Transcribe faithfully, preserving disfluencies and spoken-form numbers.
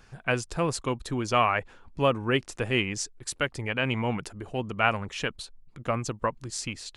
As telescoped to his eye, Blood raked the haze, expecting at any moment to behold the battling ships. The guns abruptly ceased.